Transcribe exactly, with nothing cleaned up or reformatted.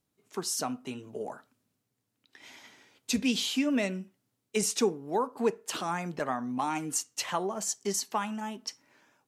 for something more. To be human is to work with time that our minds tell us is finite,